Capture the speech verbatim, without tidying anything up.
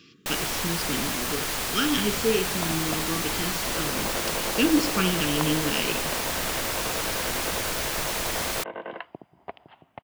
but it's mostly memorable. Why I say it's memorable because um, you know, this fine dining, like